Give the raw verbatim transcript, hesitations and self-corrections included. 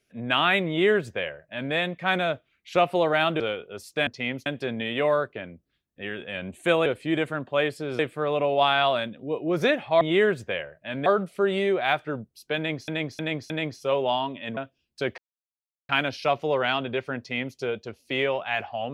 nine years there, and then kind of shuffle around to a, a stint team, stint in New York and in Philly, a few different places for a little while. And w was it hard years there? And hard for you after spending, spending, spending, spending so long and to kind of shuffle around to different teams to, to feel at home?